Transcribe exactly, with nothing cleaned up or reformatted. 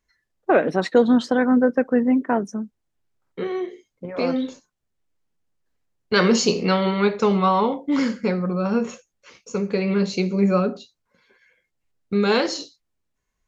Tá bem, mas acho que eles não estragam tanta coisa em casa. Hum, Eu acho. depende. Não, mas sim, não, não é tão mau, é verdade. São um bocadinho mais civilizados. Mas